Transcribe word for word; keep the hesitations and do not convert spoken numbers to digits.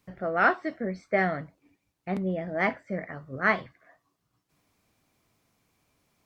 the Philosopher's Stone, and the Elixir of Life.